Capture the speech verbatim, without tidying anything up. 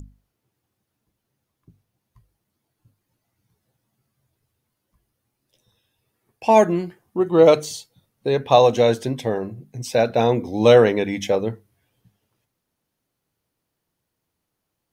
Pardon, regrets. They apologized in turn and sat down glaring at each other.